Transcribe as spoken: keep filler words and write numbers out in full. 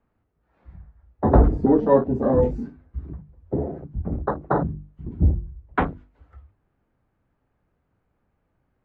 So schaut es aus.